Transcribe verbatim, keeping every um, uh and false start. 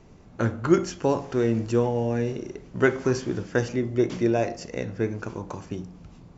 A good spot to enjoy breakfast with the freshly baked delights and fragrant cup of coffee